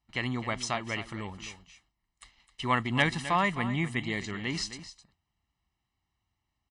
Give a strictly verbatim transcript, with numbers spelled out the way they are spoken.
getting your website ready for launch. If you want to be notified when new videos are released,